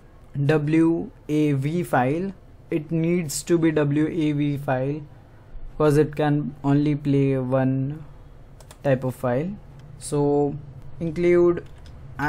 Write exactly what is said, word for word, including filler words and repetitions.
W A V file. It needs to be W A V file because it can only play one type of file. So include